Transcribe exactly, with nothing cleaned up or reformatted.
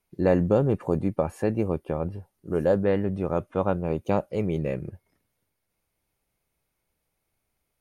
L'album est produit par Sadie Records, le label du rappeur américain Eminem.